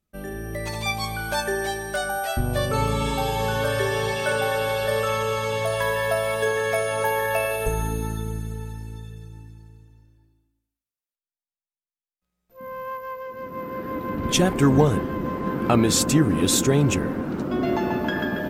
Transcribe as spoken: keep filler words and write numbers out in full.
Chapter one. A Mysterious Stranger.